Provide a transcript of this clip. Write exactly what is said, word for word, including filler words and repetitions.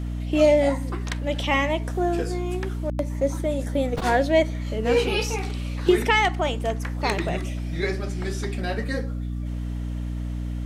He has mechanic clothing with this thing you clean the cars with, and no shoes. He's kind of plain, so it's kind of quick. You guys went to Mystic, Connecticut?